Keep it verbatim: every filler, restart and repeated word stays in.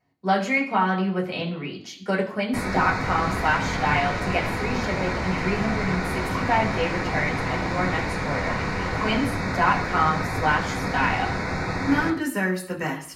Luxury quality within reach. Go to quince.com slash style to get free shipping and three hundred sixty-five day returns on your next order. Quince.com slash style. Mom deserves the best,